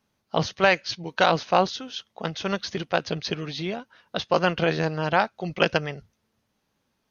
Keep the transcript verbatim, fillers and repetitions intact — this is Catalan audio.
Els plecs bucals falsos, quan són extirpats amb cirurgia, es poden regenerar completament.